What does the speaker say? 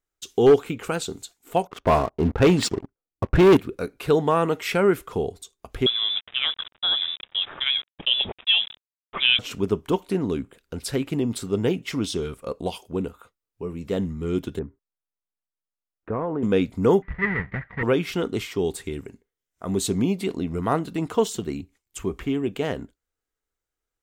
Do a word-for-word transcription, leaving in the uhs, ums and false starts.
Orchey Crescent, Fox Bar in Paisley, appeared at Kilmarnock Sheriff Court, appeared with abducting Luke and taking him to the nature reserve at Loch Winnoch, where he then murdered him. Garley made no declaration at this short hearing and was immediately remanded in custody to appear again.